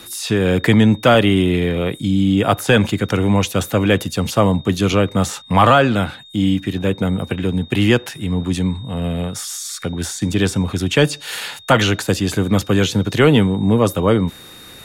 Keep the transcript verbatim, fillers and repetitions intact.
комментарии и оценки, которые вы можете оставлять и тем самым поддержать нас морально и передать нам определенный привет, и мы будем э, с, как бы с интересом их изучать. Также, кстати, если вы нас поддержите на Патреоне, мы вас добавим